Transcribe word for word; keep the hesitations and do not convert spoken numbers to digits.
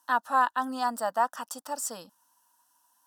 आफा, आंनि आनजादआ खाथिथारसै।